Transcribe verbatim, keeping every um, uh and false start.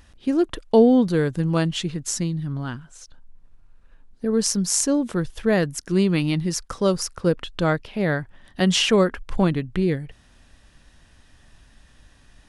He looked older than when she had seen him last. There were some silver threads gleaming in his close-clipped dark hair and short, pointed beard.